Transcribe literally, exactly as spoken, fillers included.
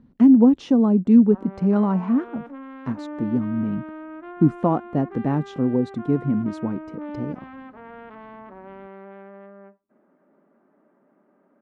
"And what shall I do with the tail I have?" asked the young mink, who thought that the bachelor was to give him his white-tipped tail.